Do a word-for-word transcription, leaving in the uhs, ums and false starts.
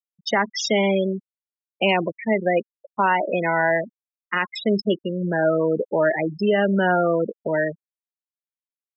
rejection, and we're kind of like caught in our action-taking mode or idea mode or